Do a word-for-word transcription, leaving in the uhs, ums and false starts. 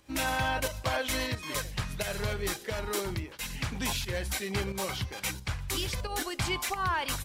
Надо по жизни здоровье коровье, да счастья немножко. И чтобы джипарик